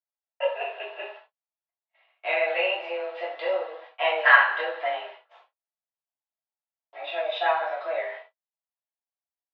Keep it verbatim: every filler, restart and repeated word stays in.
And it leads you to do and not do things. Make sure your chakras are clear.